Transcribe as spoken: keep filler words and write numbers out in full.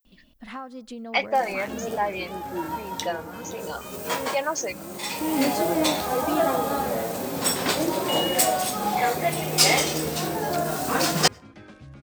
But how did you know Está bien, está bien. Brincamos, sigamos. Ya no sé.